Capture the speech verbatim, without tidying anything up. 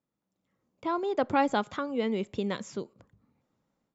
tell me the price of Tang Yuen with Peanut Soup